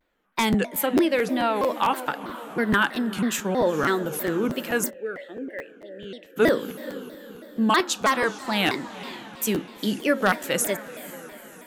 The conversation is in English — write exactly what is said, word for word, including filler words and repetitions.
And suddenly there's no off button. We're not in control around the food because we're hungry. We need food. Much better plan to eat your breakfast